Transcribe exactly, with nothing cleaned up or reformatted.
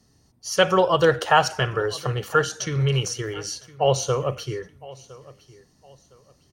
Several other cast members from the first two miniseries also appeared.